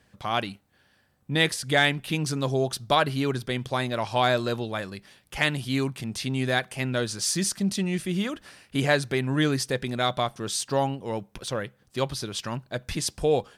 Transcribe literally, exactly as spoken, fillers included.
party. Next game, Kings and the Hawks. Bud Hield has been playing at a higher level lately. Can Hield continue that? Can those assists continue for Hield? He has been really stepping it up after a strong, or sorry, the opposite of strong, a piss poor